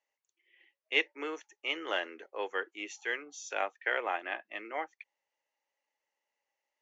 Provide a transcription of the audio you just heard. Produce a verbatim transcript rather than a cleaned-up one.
It moved inland over eastern South Carolina and North Carolina.